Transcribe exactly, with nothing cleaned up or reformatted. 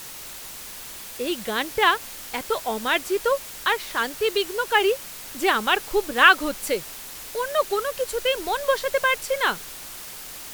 এই গানটা এত অমার্জিত আর শান্তিবিঘ্নকারী যে আমার খুব রাগ হচ্ছে। অন্য কোনও কিছুতেই মন বসাতে পারছি না।